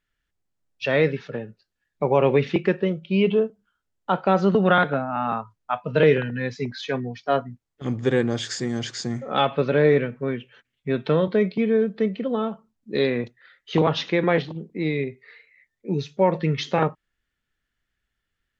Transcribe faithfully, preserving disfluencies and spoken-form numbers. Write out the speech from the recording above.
Já é diferente. Agora o Benfica tem que ir à casa do Braga, à, à Pedreira, não é assim que se chama o estádio? A Pedreira, acho que sim, acho que sim. À Pedreira, pois. Então tem que ir, tem que ir lá. É, eu acho que é mais. É, o Sporting está